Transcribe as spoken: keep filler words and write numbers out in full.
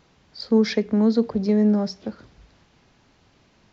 слушать музыку девяностых